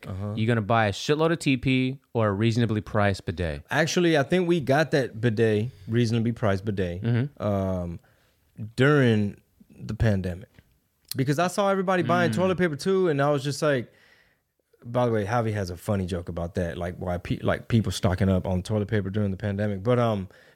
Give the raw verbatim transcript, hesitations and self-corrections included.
uh-huh. you gonna buy a shitload of T P or a reasonably priced bidet? Actually, I think we got that bidet, reasonably priced bidet, mm-hmm. um, during the pandemic. Because I saw everybody buying mm. toilet paper too, and I was just like, by the way, Javi has a funny joke about that, like why pe- like people stocking up on toilet paper during the pandemic. But um,